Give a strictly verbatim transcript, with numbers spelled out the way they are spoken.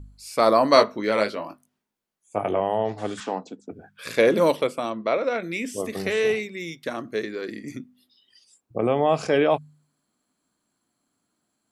سلام بر پویا رجامند. سلام، حال شما چطوره؟ خیلی مخلصم برادر. نیستی، خیلی کم پیدایی. والا ما خیلی آف...